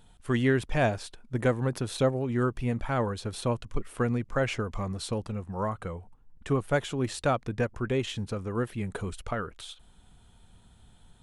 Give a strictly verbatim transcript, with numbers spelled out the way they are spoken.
For years past, the governments of several European powers have sought to put friendly pressure upon the Sultan of Morocco to effectually stop the depredations of the Riffian coast pirates.